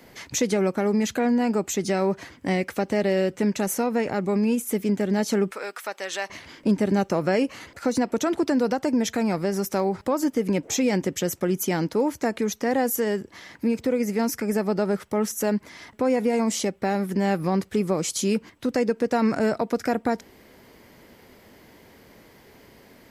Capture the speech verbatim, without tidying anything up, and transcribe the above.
przydział lokalu mieszkalnego, przydział kwatery tymczasowej albo miejsce w internacie lub kwaterze internatowej. Choć na początku ten dodatek mieszkaniowy został pozytywnie przyjęty przez policjantów, tak już teraz w niektórych związkach zawodowych w Polsce pojawiają się pewne wątpliwości. Tutaj dopytam o Podkarpacie.